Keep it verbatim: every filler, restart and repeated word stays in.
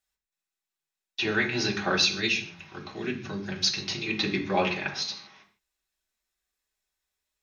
During his incarceration, recorded programs continued to be broadcast.